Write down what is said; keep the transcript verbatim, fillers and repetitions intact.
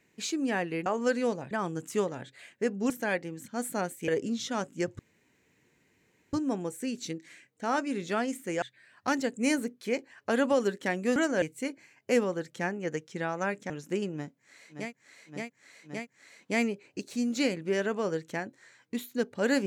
yerleşim yerlerini yalvarıyorlar, anlatıyorlar ve bu gösterdiğimiz hassasiyete inşaat yapılmaması için tabiri caizse yapar. Ancak ne yazık ki araba alırken buralar eti, ev alırken ya da kiralarken değil mi? Yani, yani, yani, yani ikinci el bir araba alırken üstüne para